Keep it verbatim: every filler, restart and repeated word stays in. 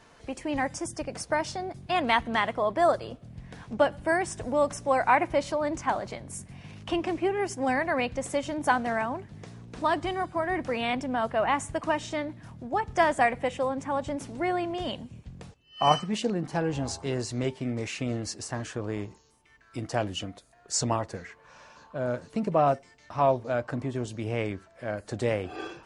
between artistic expression and mathematical ability. But first, we'll explore artificial intelligence. Can computers learn or make decisions on their own? Plugged-in reporter Brianne DeMoco asked the question, what does artificial intelligence really mean? Artificial intelligence is making machines essentially intelligent, smarter. Uh, think about how uh, computers behave uh, today.